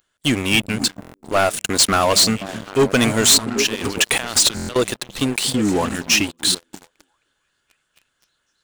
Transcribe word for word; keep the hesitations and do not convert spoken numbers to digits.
"You needn't," laughed Miss Malison, opening her sunshade which cast a delicate pink hue on her cheeks.